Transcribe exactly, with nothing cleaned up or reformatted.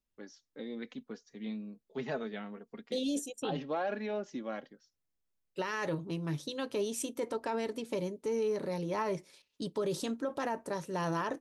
pues el equipo esté bien cuidado, llamémosle, porque Sí, sí, hay sí. barrios y barrios. Claro, me imagino que ahí sí te toca ver diferentes realidades. Y por ejemplo, para trasladarte